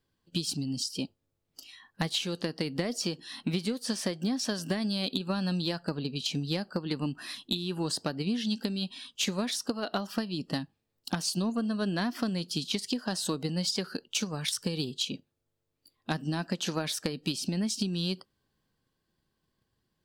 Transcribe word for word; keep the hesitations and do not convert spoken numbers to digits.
письменности. Отсчет этой дате ведется со дня создания Иваном Яковлевичем Яковлевым и его сподвижниками чувашского алфавита, основанного на фонетических особенностях чувашской речи. Однако чувашская письменность имеет